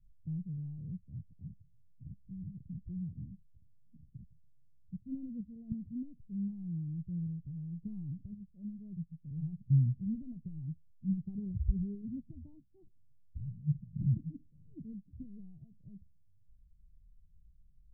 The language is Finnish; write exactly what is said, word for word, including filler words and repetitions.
That's a vaan just, että puhelimesta. Mutta siinä on niinku sellainen connection maailmaan on tietyllä tavalla gone. Tai siis on niinku oikeasti sellainen, mm. että mitä mä teen? Mun kadulle puhuu ihmisten kanssa. Mutta et, et,